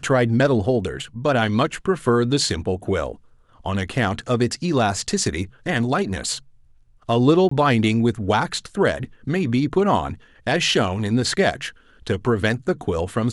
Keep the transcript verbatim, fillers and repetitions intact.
tried metal holders, but I much prefer the simple quill, on account of its elasticity and lightness. A little binding with waxed thread may be put on, as shown in the sketch, to prevent the quill from